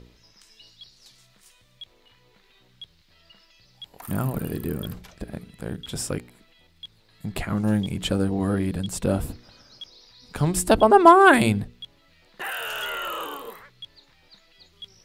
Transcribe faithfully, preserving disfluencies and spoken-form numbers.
Now what are they doing? They're just like encountering each other worried and stuff. Come step on the mine!